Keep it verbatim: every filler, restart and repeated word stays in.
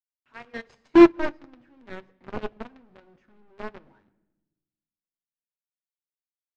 hires two personal trainers, and one of them train the other one.